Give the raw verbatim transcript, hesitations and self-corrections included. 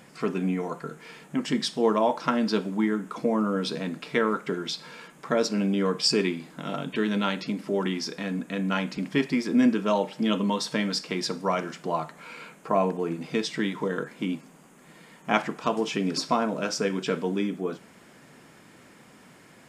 for the New Yorker, in which we explored all kinds of weird corners and characters present in New York City uh, during the nineteen forties and, and nineteen fifties, and then developed, you know, the most famous case of writer's block probably in history, where he, after publishing his final essay, which I believe was